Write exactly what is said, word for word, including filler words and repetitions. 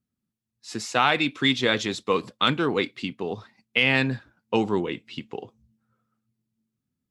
Society prejudges both underweight people and overweight people.